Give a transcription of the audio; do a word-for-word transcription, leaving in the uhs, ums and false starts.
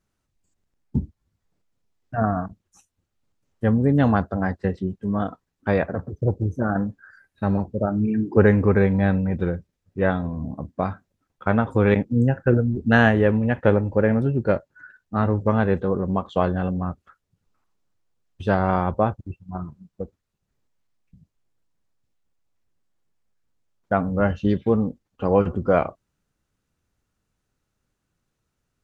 Nah, ya mungkin yang mateng aja sih, cuma kayak rebus-rebusan sama kurangin goreng-gorengan gitu loh. Yang apa? Karena goreng minyak dalam, nah ya minyak dalam gorengan itu juga ngaruh banget itu lemak soalnya lemak bisa apa? Bisa yang enggak sih pun cowok juga